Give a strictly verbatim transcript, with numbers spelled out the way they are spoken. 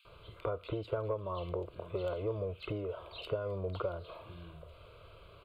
papi cyangwa mambo yo mu mupira cyangwa mu bwana